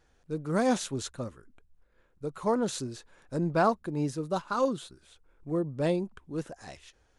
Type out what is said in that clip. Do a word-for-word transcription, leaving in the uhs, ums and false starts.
The grass was covered. The cornices and balconies of the houses were banked with ashes.